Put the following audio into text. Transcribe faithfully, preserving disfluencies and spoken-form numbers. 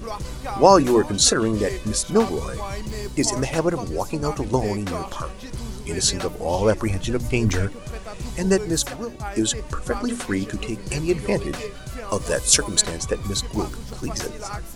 While you are considering that Miss Milroy is in the habit of walking out alone in your park, innocent of all apprehension of danger, and that Miss Gwilp is perfectly free to take any advantage of that circumstance that Miss Gwilp pleases.